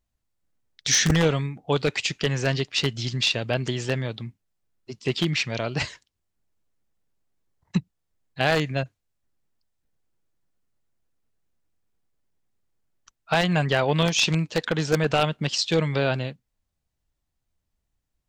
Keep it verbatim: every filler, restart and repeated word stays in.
Düşünüyorum o da küçükken izlenecek bir şey değilmiş ya. Ben de izlemiyordum. Zekiymişim herhalde. Aynen. Aynen ya onu şimdi tekrar izlemeye devam etmek istiyorum ve hani